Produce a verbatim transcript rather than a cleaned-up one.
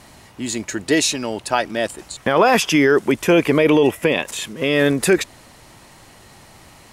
using traditional type methods. Now last year we took and made a little fence and took